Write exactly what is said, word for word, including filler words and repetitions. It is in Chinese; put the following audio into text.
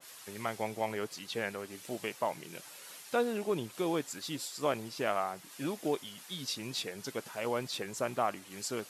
已经卖光光了，有几千人都已经付费报名了。但是如果你各位仔细算一下啦，如果以疫情前这个台湾前三大旅行社